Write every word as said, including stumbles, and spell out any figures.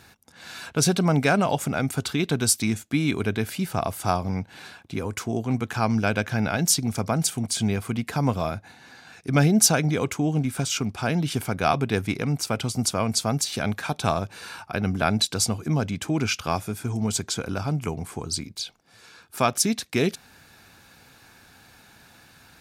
Das hätte man gerne auch von einem Vertreter des D F B oder der FIFA erfahren. Die Autoren bekamen leider keinen einzigen Verbandsfunktionär vor die Kamera. Immerhin zeigen die Autoren die fast schon peinliche Vergabe der W M zweitausendzweiundzwanzig an Katar, einem Land, das noch immer die Todesstrafe für homosexuelle Handlungen vorsieht. Fazit: Geld